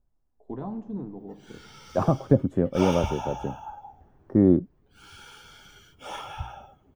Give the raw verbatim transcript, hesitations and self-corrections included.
고량주는 먹어봤어요. 아, 고량주요? 예, 맞아요, 맞아요. 그